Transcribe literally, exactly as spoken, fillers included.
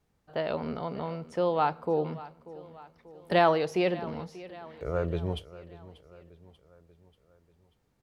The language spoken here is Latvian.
Un, un, un cilvēku reālajos ieradumos. Vai bez mums